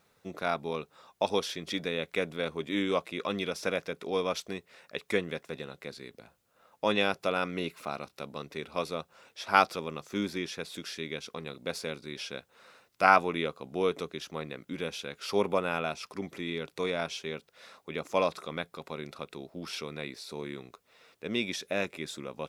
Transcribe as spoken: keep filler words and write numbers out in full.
munkából, ahhoz sincs ideje, kedve, hogy ő, aki annyira szeretett olvasni, egy könyvet vegyen a kezébe. Anyát talán még fáradtabban tér haza, s hátra van a főzéshez szükséges anyag beszerzése, távoliak a boltok és majdnem üresek, sorbanállás krumpliért, tojásért, hogy a falatka megkaparintható húsról ne is szóljunk, de mégis elkészül a